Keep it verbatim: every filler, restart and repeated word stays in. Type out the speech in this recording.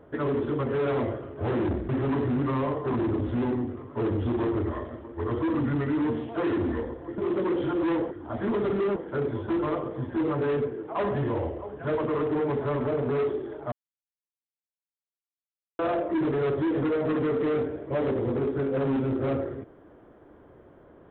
La versión mañana, hoy, tenemos una organización para el sur nacional. Buenas tardes, bienvenidos a Pueblo. Estamos haciendo, haciendo también el sistema, sistema de audio. Ya cuando retomamos a los grandes y de la ciencia de la que vamos a ofrecer a la